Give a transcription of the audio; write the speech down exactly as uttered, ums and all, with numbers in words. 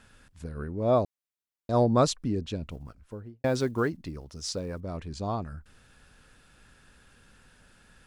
Very well. L must be a gentleman, for he has a great deal to say about his honor.